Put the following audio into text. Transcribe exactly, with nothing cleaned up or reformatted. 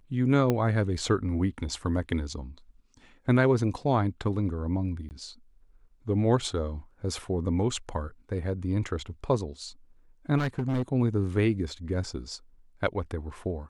You know I have a certain weakness for mechanisms, and I was inclined to linger among these, the more so as for the most part they had the interest of puzzles, and I could make only the vaguest guesses at what they were for.